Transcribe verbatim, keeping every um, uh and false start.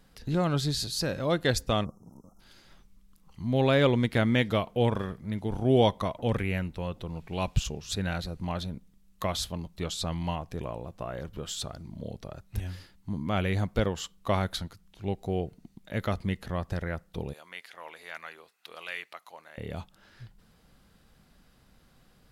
Joo, no siis se oikeastaan, mulla ei ollut mikään mega or, niinku ruoka-orientoitunut lapsuus sinänsä, että mä olisin kasvanut jossain maatilalla tai jossain muuta. Että mä olin ihan perus kahdeksankymmentälukua, ekat mikroateriat tuli ja mikro oli hieno juttu ja leipäkone ja